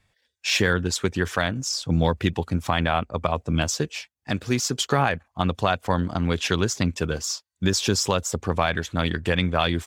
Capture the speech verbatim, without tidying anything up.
Share this with your friends so more people can find out about the message. And please subscribe on the platform on which you're listening to this. This just lets the providers know you're getting value